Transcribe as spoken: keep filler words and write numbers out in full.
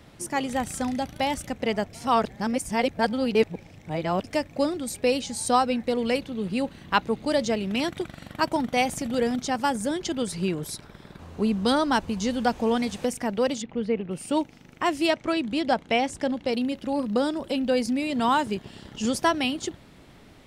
Fiscalização da pesca predatória na Messaripa do Irepo. Quando os peixes sobem pelo leito do rio à procura de alimento, acontece durante a vazante dos rios. O IBAMA, a pedido da colônia de pescadores de Cruzeiro do Sul, havia proibido a pesca no perímetro urbano em dois mil e nove, justamente